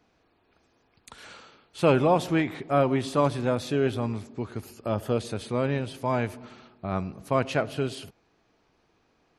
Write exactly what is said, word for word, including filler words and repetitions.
So last week uh, we started our series on the book of uh, First Thessalonians, five, um, five chapters.